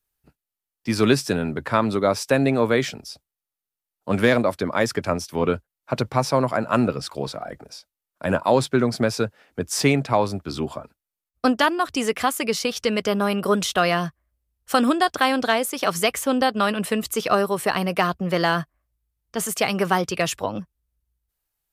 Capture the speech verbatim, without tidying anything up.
Die Solistinnen bekamen sogar Standing Ovations. Und während auf dem Eis getanzt wurde, hatte Passau noch ein anderes Großereignis. Eine Ausbildungsmesse mit zehntausend Besuchern. Und dann noch diese krasse Geschichte mit der neuen Grundsteuer. Von hundertdreiunddreißig auf sechshundertneunundfünfzig Euro für eine Gartenvilla. Das ist ja ein gewaltiger Sprung.